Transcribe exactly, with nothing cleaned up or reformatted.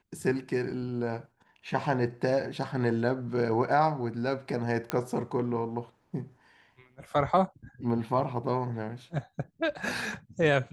سلك ال- شحن التا شحن اللاب وقع، واللاب كان هيتكسر كله والله. من الفرحة. من الفرحة طبعا يا باشا. هي